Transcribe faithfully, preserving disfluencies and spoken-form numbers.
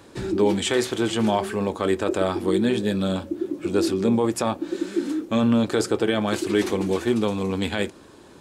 două mii șaisprezece mă aflu în localitatea Voinești din județul Dâmbovița, în crescătoria maestrului columbofil, domnul Mihai